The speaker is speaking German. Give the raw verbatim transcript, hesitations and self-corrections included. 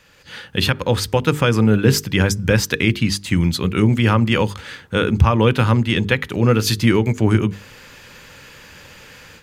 Ich habe auf Spotify so eine Liste, die heißt Best achtziger Tunes und irgendwie haben die auch, äh, ein paar Leute haben die entdeckt, ohne dass ich die irgendwo